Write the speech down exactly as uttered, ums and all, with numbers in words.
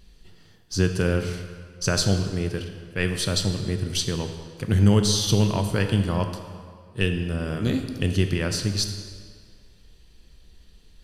zit er zeshonderd meter, vijfhonderd of zeshonderd meter verschil op. Ik heb nog nooit zo'n afwijking gehad in, uh, nee? in G P S-register.